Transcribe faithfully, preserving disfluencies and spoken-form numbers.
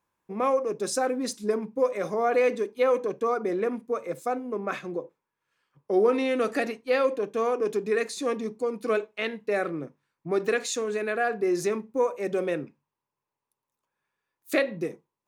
mawɗo to service lempo e hoorejo ƴewtotoɓe lempo e fannu mahgo. O wonino kadi ƴewtotoɗo to direction du contrôle interne mo direction générale des impôts et domaines. Fedde